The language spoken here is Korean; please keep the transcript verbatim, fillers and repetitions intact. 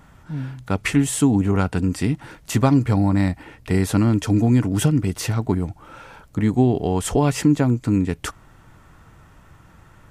음. 그러니까 필수 의료라든지 지방병원에 대해서는 전공의를 우선 배치하고요. 그리고 소아, 심장 등 이제 특